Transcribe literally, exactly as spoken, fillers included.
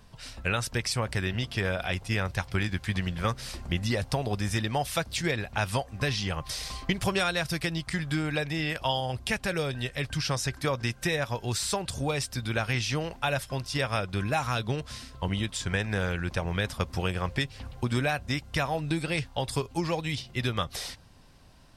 L'inspection académique a été interpellée depuis deux mille vingt, mais dit attendre des éléments factuels avant d'agir. Une première alerte canicule de l'année en Catalogne. Elle touche un secteur des terres au centre-ouest de la région, à la frontière de l'Aragon. En milieu de semaine, le thermomètre pourrait grimper au-delà des quarante degrés entre aujourd'hui et demain.